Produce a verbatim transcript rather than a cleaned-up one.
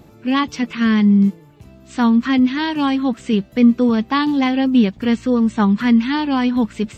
ราชทัณฑ์ สองพันห้าร้อยหกสิบ เป็นตัวตั้งและระเบียบกระทรวง สองพันห้าร้อยหกสิบ